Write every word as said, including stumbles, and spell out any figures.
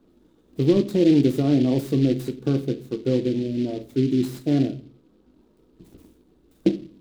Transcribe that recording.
The rotating design also makes it perfect for building in a three D scanner.